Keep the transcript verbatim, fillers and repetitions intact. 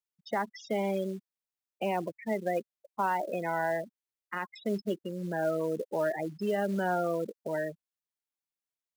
rejection, and we're kind of like caught in our action-taking mode or idea mode or